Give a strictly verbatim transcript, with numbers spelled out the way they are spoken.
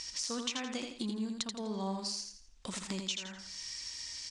Such are the immutable laws of nature.